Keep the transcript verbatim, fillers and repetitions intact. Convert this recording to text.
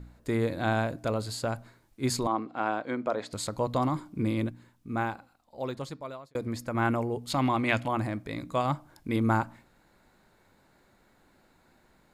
tällaisessa islam-ympäristössä kotona, niin mä oli tosi paljon asioita, mistä mä en ollut samaa mieltä vanhempien kanssa, niin mä